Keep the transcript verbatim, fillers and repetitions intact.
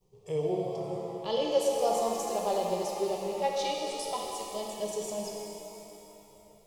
é outra. Além da situação dos trabalhadores por aplicativos, os participantes das sessões